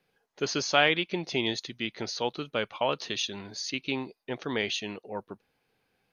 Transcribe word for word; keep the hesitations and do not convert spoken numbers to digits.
The Society continues to be consulted by politicians seeking information or proposals.